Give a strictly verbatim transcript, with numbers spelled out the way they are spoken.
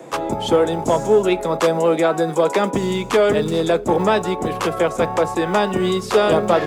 Shorty me prend pour Rick quand elle me regarde, elle ne voit qu'un picole. Elle n'est là que pour ma dick, mais je préfère ça que passer ma nuit seule. Y'a pas de